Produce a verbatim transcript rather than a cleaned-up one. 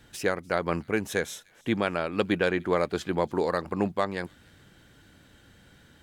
Siar Diamond Princess, di mana lebih dari dua ratus lima puluh orang penumpang yang